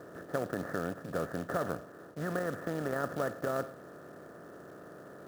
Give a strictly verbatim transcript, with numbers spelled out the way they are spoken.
health insurance doesn't cover. You may have seen the Aflac Duck